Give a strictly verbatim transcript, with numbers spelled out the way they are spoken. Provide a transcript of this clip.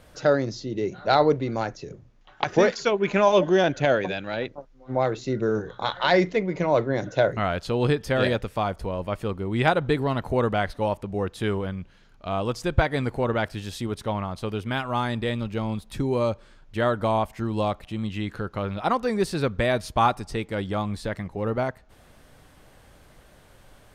Terry and C D. That would be my two. I think so. We can all agree on Terry then, right? Wide receiver. I, I think we can all agree on Terry. All right, so we'll hit Terry yeah. at the five twelve. I feel good. We had a big run of quarterbacks go off the board too, and uh, let's dip back in the quarterbacks to just see what's going on. So there's Matt Ryan, Daniel Jones, Tua, Jared Goff, Drew Luck, Jimmy G, Kirk Cousins. I don't think this is a bad spot to take a young second quarterback.